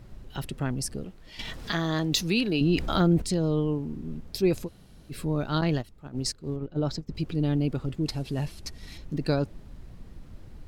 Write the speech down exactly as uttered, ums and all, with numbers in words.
after primary school. And really, until three or four before I left primary school, a lot of the people in our neighbourhood would have left. The girl